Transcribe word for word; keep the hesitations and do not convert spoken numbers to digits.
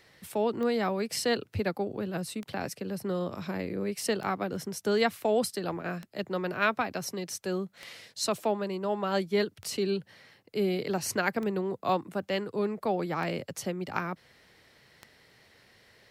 For, nu er jeg jo ikke selv pædagog eller sygeplejerske eller sådan noget, og har jo ikke selv arbejdet sådan et sted. Jeg forestiller mig, at når man arbejder sådan et sted, så får man enormt meget hjælp til, øh, eller snakker med nogen om, hvordan undgår jeg at tage mit arbejde.